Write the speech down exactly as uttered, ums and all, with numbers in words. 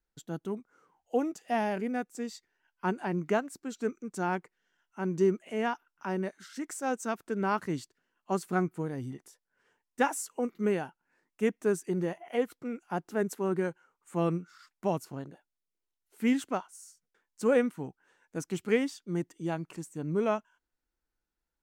Bestattung und er erinnert sich an einen ganz bestimmten Tag, an dem er eine schicksalshafte Nachricht aus Frankfurt erhielt. Das und mehr gibt es in der elften Adventsfolge von Sportsfreunde. Viel Spaß! Zur Info: Das Gespräch mit Jan Christian Müller